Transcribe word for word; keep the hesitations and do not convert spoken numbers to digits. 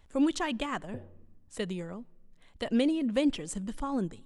"From which I gather," said the Earl, "that many adventures have befallen thee."